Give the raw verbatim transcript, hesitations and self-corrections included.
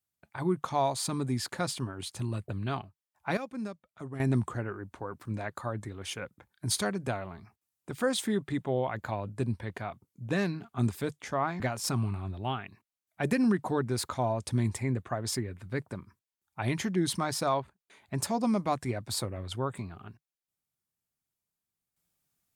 I would call some of these customers to let them know. I opened up a random credit report from that car dealership and started dialing. The first few people I called didn't pick up. Then, on the fifth try, I got someone on the line. I didn't record this call to maintain the privacy of the victim. I introduced myself and told them about the episode I was working on.